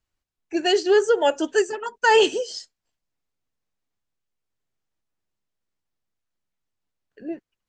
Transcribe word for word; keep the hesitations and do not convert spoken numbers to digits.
Que das duas, uma, ou tu tens ou não tens.